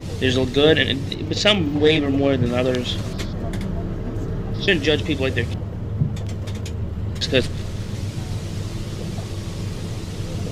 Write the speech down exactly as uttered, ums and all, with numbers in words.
There's a good, and but some waver more than others. Shouldn't judge people like they're because